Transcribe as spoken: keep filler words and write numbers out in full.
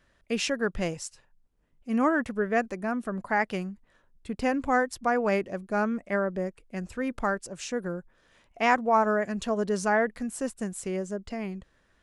A sugar paste. In order to prevent the gum from cracking, to ten parts by weight of gum arabic and three parts of sugar, add water until the desired consistency is obtained.